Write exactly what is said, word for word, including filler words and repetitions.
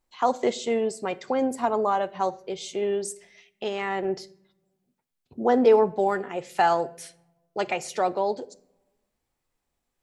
health issues. My twins had a lot of health issues. And when they were born, I felt like I struggled